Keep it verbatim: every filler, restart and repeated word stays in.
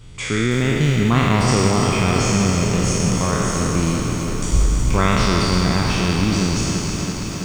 True, maybe. You might also want to try something like this in parts of the browsers when you're actually using